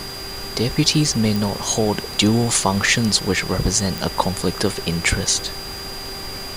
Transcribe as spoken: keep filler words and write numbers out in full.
Deputies may not hold dual functions which represent a conflict of interest.